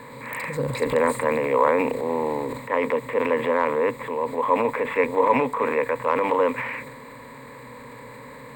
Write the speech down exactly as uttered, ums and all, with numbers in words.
جنابتان هێوان و تایبەتتر لە جەنابێت و بۆ هەموو کەسێک بۆ هەموو کوردێک ئەتوانم بڵێم